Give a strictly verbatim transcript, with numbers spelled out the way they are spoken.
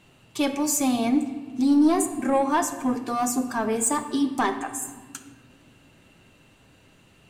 que poseen líneas rojas por toda su cabeza y patas.